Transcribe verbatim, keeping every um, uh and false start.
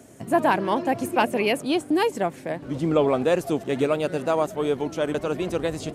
Za darmo taki spacer jest. Jest najzdrowszy. Widzimy Lowlandersów, Jagiellonia też dała swoje vouchery. Coraz więcej organizacji się